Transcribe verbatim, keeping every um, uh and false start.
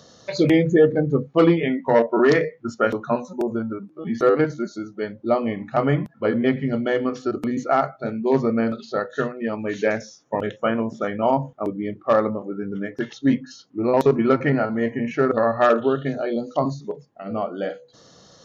Steps are being taken to fully incorporate the special constables into the police service. This has been long in coming by making amendments to the Police Act, and those amendments are currently on my desk for my final sign-off and will be in Parliament within the next six weeks. We'll also be looking at making sure that our hard-working island constables are not left